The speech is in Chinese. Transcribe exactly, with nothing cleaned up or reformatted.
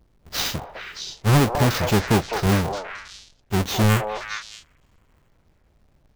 起，然后开始就会可以厘清